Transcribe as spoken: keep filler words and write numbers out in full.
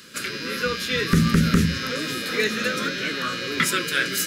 These old shits. You guys do that one? Sometimes.